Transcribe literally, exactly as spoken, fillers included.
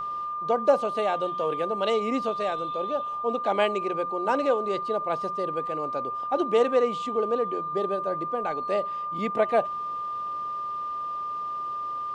ದೊಡ್ಡ ಸೊಸೆ ಆದಂಥವ್ರಿಗೆ ಅಂದರೆ ಮನೆ ಹಿರಿ ಸೊಸೆ ಆದಂಥವ್ರಿಗೆ ಒಂದು ಕಮಾಂಡಿಂಗ್ ಇರಬೇಕು, ನನಗೆ ಒಂದು ಹೆಚ್ಚಿನ ಪ್ರಾಶಸ್ತ್ಯ ಇರಬೇಕು ಅನ್ನುವಂಥದ್ದು. ಅದು ಬೇರೆ ಬೇರೆ ಇಶ್ಯೂಗಳ ಮೇಲೆ ಬೇರೆ ಬೇರೆ ಥರ ಡಿಪೆಂಡ್ ಆಗುತ್ತೆ. ಈ ಪ್ರಕಾರ